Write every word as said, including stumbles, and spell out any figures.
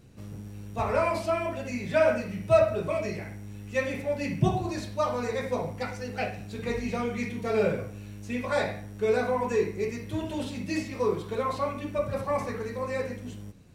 par l'ensemble des jeunes et du peuple vendéen, qui avaient fondé beaucoup d'espoir dans les réformes, car c'est vrai, ce qu'a dit Jean-Hugues tout à l'heure, c'est vrai que la Vendée était tout aussi désireuse que l'ensemble du peuple français, que les Vendéens étaient tous